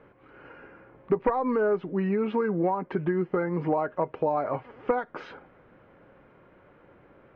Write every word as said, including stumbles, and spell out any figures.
The problem is we usually want to do things like apply effects